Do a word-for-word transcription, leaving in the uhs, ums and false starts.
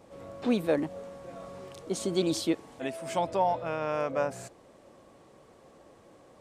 où ils veulent. Et c'est délicieux. Les fous chantants, euh, bah,